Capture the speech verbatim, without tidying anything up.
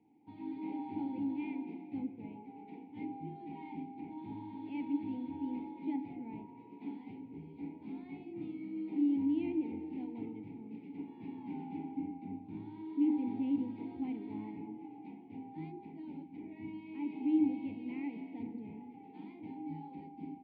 holding hands is so great. I'm sure that everything seems just right. Being near him is so wonderful. We've been dating for quite a while. I'm so afraid. I dream we'll get married someday.